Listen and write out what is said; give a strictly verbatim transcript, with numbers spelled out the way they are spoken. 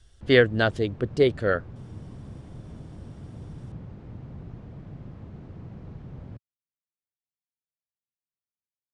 Fear nothing, but take her.